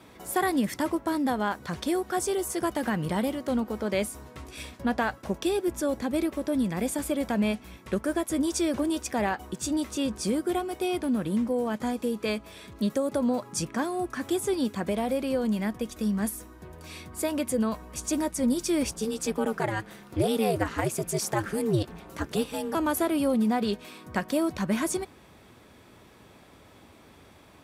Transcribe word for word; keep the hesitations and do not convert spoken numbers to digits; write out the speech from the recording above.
さらに双子パンダは竹をかじる姿が見られるとのことです。また固形物を食べることに慣れさせるため、ろくがつにじゅうごにちからいちにちじゅうグラム程度のリンゴを与えていて、に頭とも時間をかけずに食べられるようになってきています。先月のしちがつにじゅうしちにち頃からレイレイが排泄した糞に竹片が混ざるようになり、竹を食べ始め